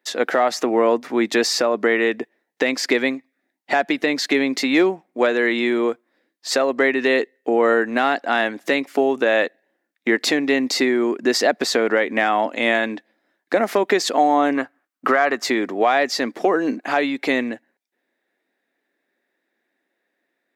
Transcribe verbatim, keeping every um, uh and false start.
across the world. We just celebrated Thanksgiving. Happy Thanksgiving to you, whether you celebrated it or not. I'm thankful that you're tuned into this episode right now, and I'm going to focus on gratitude, why it's important, how you can